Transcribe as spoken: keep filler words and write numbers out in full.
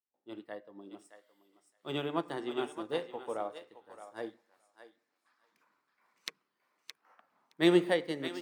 祈りたいと思います。お祈りを持って始めますので、心を合わせてください。恵み深い天の父